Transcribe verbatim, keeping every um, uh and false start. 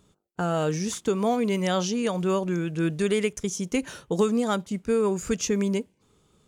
à justement une énergie en dehors de, de, de l'électricité, revenir un petit peu au feu de cheminée?